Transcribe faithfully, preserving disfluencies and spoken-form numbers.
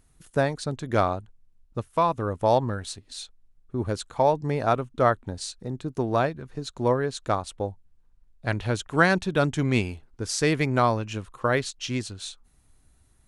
Thanks unto God, the Father of all mercies, who has called me out of darkness into the light of his glorious gospel, and has granted unto me the saving knowledge of Christ Jesus.